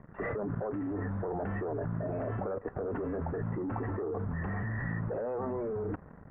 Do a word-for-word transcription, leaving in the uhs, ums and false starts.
c'è un po' di misinformazione, eh, quella che sta avvenendo in questi, in questi ore. Um,